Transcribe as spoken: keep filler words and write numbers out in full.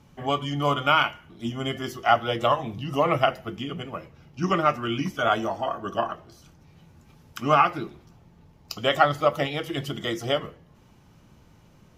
Whether you know it or not, even if it's after they're gone, you're going to have to forgive anyway. You're going to have to release that out of your heart regardless. You have to. That kind of stuff can't enter into the gates of heaven.